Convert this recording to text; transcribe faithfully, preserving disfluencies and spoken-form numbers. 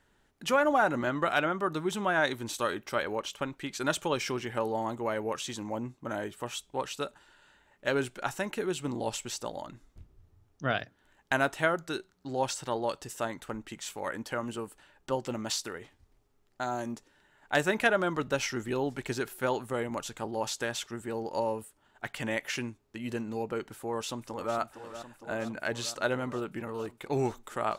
Do you know why I remember? I remember the reason why I even started trying to watch Twin Peaks, and this probably shows you how long ago I watched season one when I first watched it. It was, I think it was when Lost was still on. Right. And I'd heard that Lost had a lot to thank Twin Peaks for in terms of building a mystery. And I think I remembered this reveal because it felt very much like a Lost-esque reveal of a connection that you didn't know about before or something like that. Something like that. And I just, I remember it being a really, oh crap,